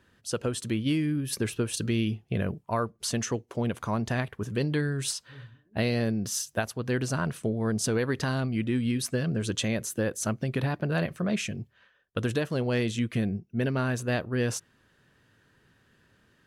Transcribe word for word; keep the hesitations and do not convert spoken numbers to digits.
supposed to be used. They're supposed to be, you know, our central point of contact with vendors. Mm-hmm. And that's what they're designed for. And so every time you do use them, there's a chance that something could happen to that information. But there's definitely ways you can minimize that risk.